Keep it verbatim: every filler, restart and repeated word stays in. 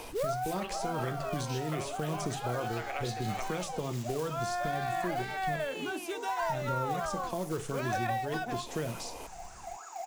His black servant, whose name is Francis Barber, has been pressed on board the Stag frigate, and our lexicographer is in great distress.